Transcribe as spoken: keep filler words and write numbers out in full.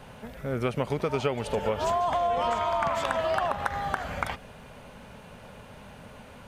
Het was maar goed dat er zomerstop was.